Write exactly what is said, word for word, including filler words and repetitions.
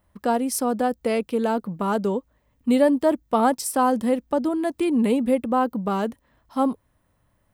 लाभकारी सौदा तय कयलाक बादो निरन्तर पाँच साल धरि पदोन्नति नहि भेटबाक बाद हम